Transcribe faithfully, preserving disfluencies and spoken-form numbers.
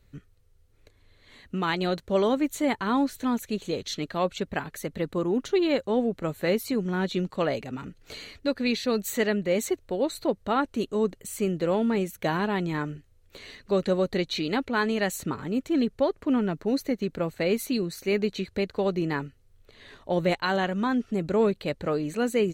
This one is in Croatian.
Manje od polovice australskih liječnika opće prakse preporučuje ovu profesiju mlađim kolegama, dok više od sedamdeset posto pati od sindroma izgaranja. Gotovo trećina planira smanjiti ili potpuno napustiti profesiju u sljedećih pet godina. Ove alarmantne brojke proizlaze iz